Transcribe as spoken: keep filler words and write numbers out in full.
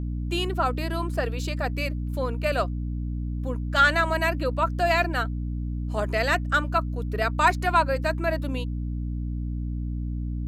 तीन फावटीं room सर्विशेखातीर phone केलो, पूण काना मनार घेवपाक तयार ना. हॉटेलांत आमकां कुत्र्यापाश्ट वागयतात मरे तुमी.